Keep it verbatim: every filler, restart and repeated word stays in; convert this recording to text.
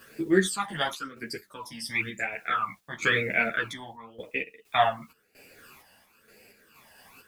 we were just talking about some of the difficulties maybe that um, portraying a, a dual role it, um,